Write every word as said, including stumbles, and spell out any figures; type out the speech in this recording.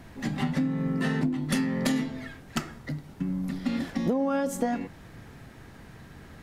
The words that